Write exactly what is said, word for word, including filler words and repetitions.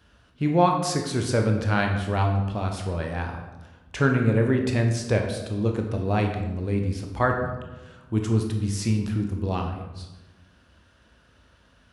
He walked six or seven times round the Place Royale, turning at every ten steps to look at the light in Milady's apartment, which was to be seen through the blinds.